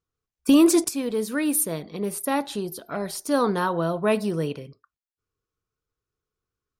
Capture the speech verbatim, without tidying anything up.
The institute is recent and its statutes are still not well regulated.